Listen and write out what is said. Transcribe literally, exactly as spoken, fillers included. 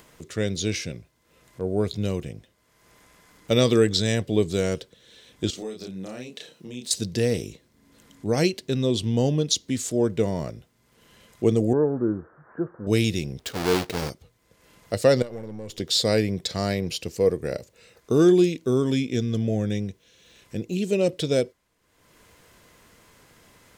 of transition are worth noting. Another example of that is where the night meets the day, right in those moments before dawn, when the world is just waiting to wake up. I find that one of the most exciting times to photograph. Early, early in the morning, and even up to that